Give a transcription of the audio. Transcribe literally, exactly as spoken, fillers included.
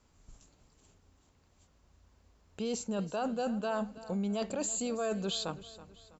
песня да да да у меня красивая душа